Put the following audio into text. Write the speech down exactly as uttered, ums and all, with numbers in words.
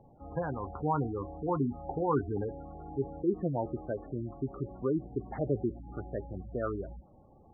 ten or twenty or forty cores in it, with Ethernet affecting, we could raise the petabits per second area.